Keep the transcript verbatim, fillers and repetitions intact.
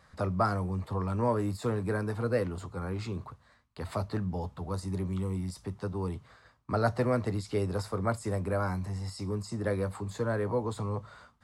Talbano contro la nuova edizione del Grande Fratello su Canale cinque, che ha fatto il botto, quasi tre milioni di spettatori, ma l'attenuante rischia di trasformarsi in aggravante se si considera che a funzionare poco sono